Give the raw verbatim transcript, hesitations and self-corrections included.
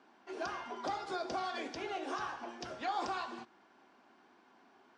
Come to the party. You're hot.